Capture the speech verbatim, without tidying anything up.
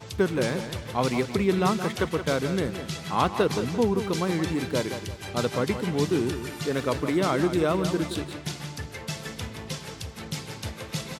அவர் எப்படியெல்லாம் கஷ்டப்பட்டாருன்னு ஆத்தர் ரொம்ப உருக்கமா எழுதியிருக்காரு. அதை படிக்கும் போது எனக்கு அப்படியே அழுகையா வந்துருச்சு.